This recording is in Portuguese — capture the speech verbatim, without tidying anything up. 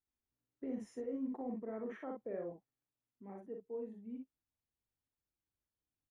Pensei em comprar o chapéu, mas depois vi